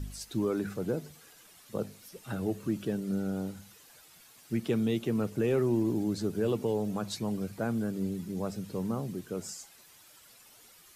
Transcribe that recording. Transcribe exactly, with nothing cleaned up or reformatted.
it's too early for that. But I hope we can uh, we can make him a player who, who's available much longer time than he, he was until now, because